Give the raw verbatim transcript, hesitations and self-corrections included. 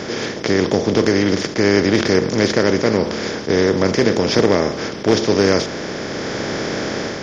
que el conjunto que dirige, que dirige Neska Garitano eh, mantiene, conserva puesto de